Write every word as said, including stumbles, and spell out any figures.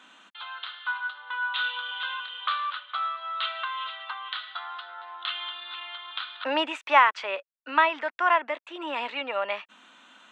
Mi dispiace, ma il dottor Albertini è in riunione.